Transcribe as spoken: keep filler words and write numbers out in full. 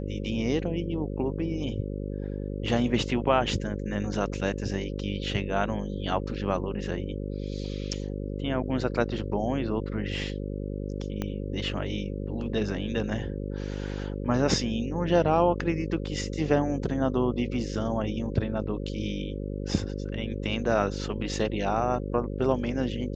de dinheiro e o clube já investiu bastante, né, nos atletas aí que chegaram em altos valores aí. Tem alguns atletas bons, outros que deixam aí dúvidas ainda, né? Mas assim, no geral, eu acredito que se tiver um treinador de visão aí, um treinador que entenda sobre Série A, pelo menos a gente